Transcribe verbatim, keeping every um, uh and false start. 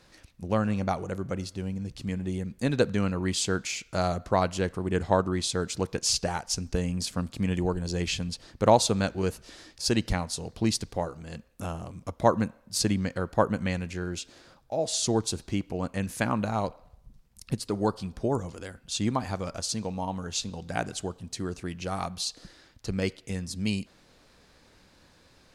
learning about what everybody's doing in the community, and ended up doing a research uh, project where we did hard research, looked at stats and things from community organizations, but also met with city council, police department, um, apartment city ma- or apartment managers, all sorts of people, and, and found out it's the working poor over there. So you might have a, a single mom or a single dad that's working two or three jobs to make ends meet.